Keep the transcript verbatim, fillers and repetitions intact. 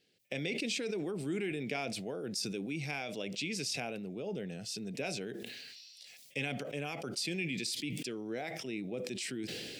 and making sure that we're rooted in God's word so that we have, like Jesus had in the wilderness, in the desert, an, an opportunity to speak directly what the truth